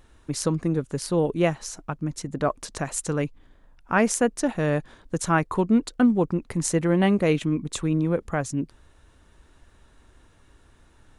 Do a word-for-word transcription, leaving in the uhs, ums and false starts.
Something of the sort, yes, admitted the doctor testily. I said to her that I couldn't and wouldn't consider an engagement between you at present.